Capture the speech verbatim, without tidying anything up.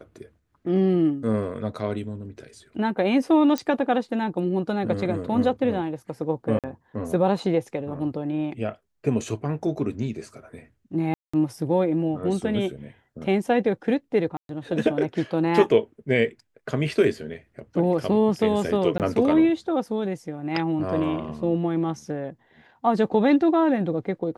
だって。うん。うん、なんか変わり者みたいですよ。なんか演奏の仕方からしてなんかもう本当なんか違う、うんうん飛んじゃってるじゃないですか、すごく。うんうん素晴らしいですけれど、本うん。当に。いや、でもショパンコンクールにいですからね。ね、もうすごい、もううん、す本当にごいですよね。うん、天才というか狂ってる感じの人でしょうね、きっとね。ちょっとね、紙一重ですよね。やっぱり、そうかそう天才とそうそう。だからなんとかの。そういう人はそうですよね、本当に。そうあ思います。あ、じゃあコベントガーデンとか結構行